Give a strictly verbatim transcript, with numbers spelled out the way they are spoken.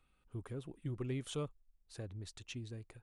"Who cares what you believe, sir?" said Mister Cheesacre.